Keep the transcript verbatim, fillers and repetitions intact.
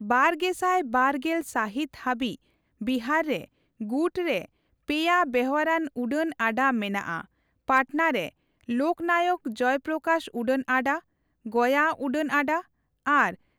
ᱵᱟᱨᱜᱮᱥᱟᱭ ᱵᱟᱨᱜᱮᱞ ᱥᱟᱹᱦᱤᱛ ᱦᱟᱹᱵᱤᱡ ᱵᱤᱦᱟᱨ ᱨᱮ ᱜᱩᱴ ᱨᱮ ᱯᱮᱭᱟ ᱵᱮᱣᱦᱟᱨᱟᱱ ᱩᱰᱟᱹᱱ ᱟᱰᱟ ᱢᱮᱱᱟᱜᱼᱟ ᱼ ᱯᱟᱴᱱᱟ ᱨᱮ ᱞᱳᱠᱱᱟᱭᱚᱠ ᱡᱚᱭᱯᱨᱚᱠᱟᱥ ᱩᱰᱟᱹᱱ ᱟᱰᱟ, ᱜᱚᱭᱟ ᱩᱰᱟᱹᱱ ᱟᱰᱟ ᱟᱨ